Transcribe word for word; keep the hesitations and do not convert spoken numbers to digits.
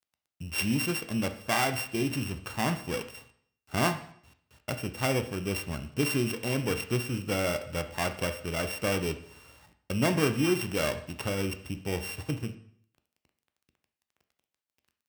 Jesus and the Five Stages of Conflict. Huh? That's the title for this one. This is Ambush. This is the, the podcast that I started a number of years ago because people said